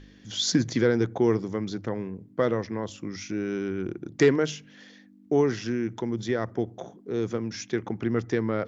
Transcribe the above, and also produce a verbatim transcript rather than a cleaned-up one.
Se estiverem de acordo, vamos então para os nossos uh, temas. Hoje, como eu dizia há pouco, uh, vamos ter como primeiro tema